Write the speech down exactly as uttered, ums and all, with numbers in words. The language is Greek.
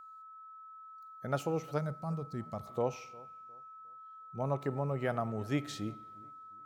Ένας φόβος που θα είναι πάντοτε υπαρκτός, μόνο και μόνο για να μου δείξει